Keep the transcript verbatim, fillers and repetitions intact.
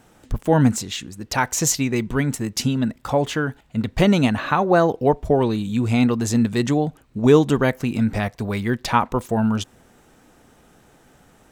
performance issues, the toxicity they bring to the team and the culture, and depending on how well or poorly you handle this individual, will directly impact the way your top performers